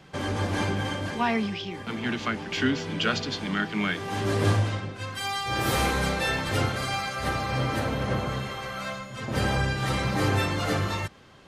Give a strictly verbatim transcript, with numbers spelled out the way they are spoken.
Why are you here? I'm here to fight for truth and justice in the American way.